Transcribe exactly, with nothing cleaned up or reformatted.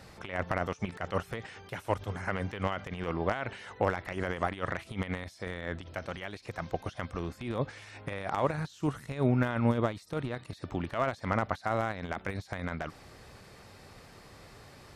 nuclear para dos mil catorce, que afortunadamente no ha tenido lugar, o la caída de varios regímenes eh, dictatoriales que tampoco se han producido. Eh, ahora surge una nueva historia que se publicaba la semana pasada en la prensa en Andalucía.